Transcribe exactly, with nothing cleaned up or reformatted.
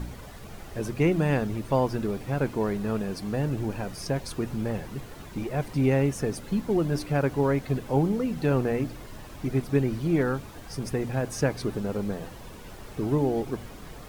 As a gay man, he falls into a category known as men who have sex with men. The F D A says people in this category can only donate if it's been a year since they've had sex with another man. The rule re-